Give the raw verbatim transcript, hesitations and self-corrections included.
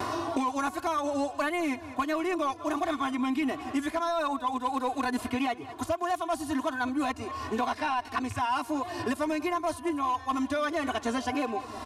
unafika nani kwenye ulingo unamwona mpaji mwingine hivi, kama wewe utajifikiriaje? Kwa sababu refa ambao sisi tulikuwa tunamjua eti ndo kakaa kamisa, alafu refa mwingine ambao sijui ndo wamemtoa wenyewe ndo kachezesha game.